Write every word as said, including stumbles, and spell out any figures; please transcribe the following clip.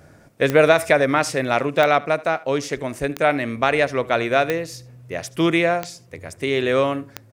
Es verdad que además en la Ruta de la Plata hoy se concentran en varias localidades de Asturias, de Castilla y León,